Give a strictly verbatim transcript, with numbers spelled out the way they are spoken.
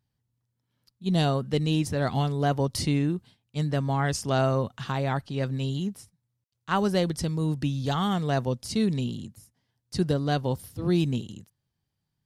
you know, the needs that are on level two in the Maslow hierarchy of needs, I was able to move beyond level two needs to the level three needs.